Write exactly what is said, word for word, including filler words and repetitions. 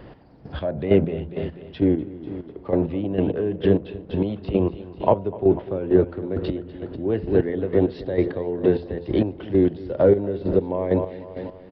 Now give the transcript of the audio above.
Radebe to convene an urgent meeting of the Portfolio Committee with the relevant stakeholders that includes the owners of the mine,